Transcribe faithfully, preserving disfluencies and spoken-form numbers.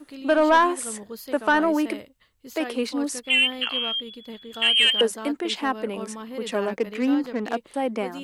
But alas, the final week of vacation was spent with impish happenings which are like a dream turned upside down.